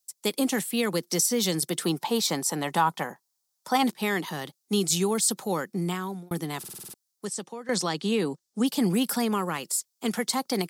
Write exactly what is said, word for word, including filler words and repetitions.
that interfere with decisions between patients and their doctor. Planned Parenthood needs your support now more than ever. With supporters like you, we can reclaim our rights and protect and